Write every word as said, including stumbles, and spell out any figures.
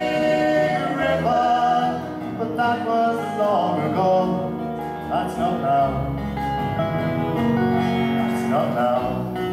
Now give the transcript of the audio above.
But that was long ago. That's not now. That's not now.